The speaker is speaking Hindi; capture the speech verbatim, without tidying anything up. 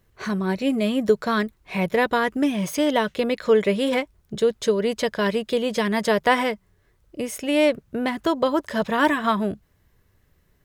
हमारी नई दुकान हैदराबाद में ऐसे इलाके में खुल रही है जो चोरी चकारी के लिए जाना जाता है, इसलिए मैं तो बहुत घबरा रहा हूँ।